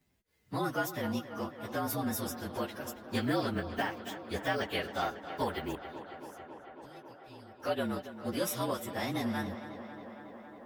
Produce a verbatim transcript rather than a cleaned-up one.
Moi Kasper ja Mikko, ja tää on Suomen suosituin podcast. Ja me olemme back, ja tällä kertaa Podmi. Kadonnut, mut jos haluat sitä enemmän,